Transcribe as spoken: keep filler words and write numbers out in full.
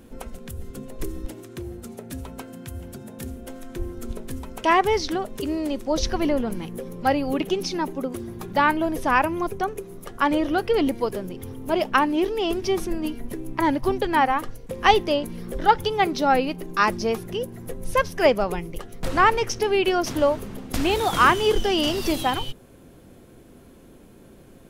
క్యాబేజ్లో ఇన్ని పోషక విలువలు ఉన్నాయి. మరి ఉడికించినప్పుడు దానిలోని సారం మొత్తం ఆ నీరులోకి వెళ్ళిపోతుంది. మరి ఆ నీరుని ఏం చేసింది అని అనుకుంటున్నారా? అయితే rocking and Joy with ఆర్జేస్కి subscribe అవ్వండి. నా నెక్స్ట్ వీడియోస్లో నేను ఆ నీరుతో ఏం చేశాను